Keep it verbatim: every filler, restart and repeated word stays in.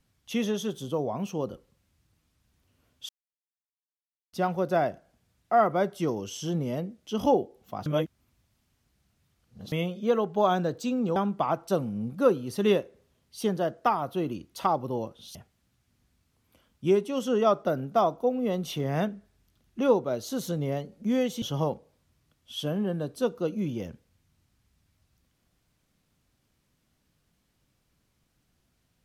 其实是指着王说的，将会在二百九十年之后发生。耶罗波安的金牛将把整个以色列陷在大罪里，差不多，也就是要等到公元前六百四十年约西时候，神人的这个预言。